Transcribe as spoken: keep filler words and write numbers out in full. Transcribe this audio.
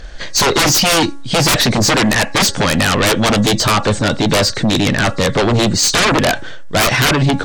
So is he, he's actually considered at this point now, right, one of the top, if not the best comedian out there. But when he started out, right, how did he